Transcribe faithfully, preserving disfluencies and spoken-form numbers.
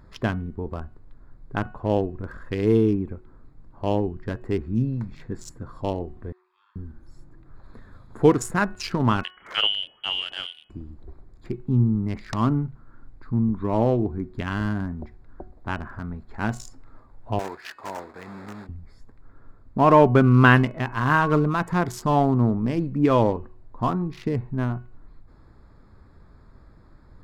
دمی بود. در کار خیر حاجت هیچ استخاره نیست. فرصت شمر که این نشان چون راه گنج بر همه کس آشکاره نیست. ما را به منع عقل مترسان و می بیار کان شحنه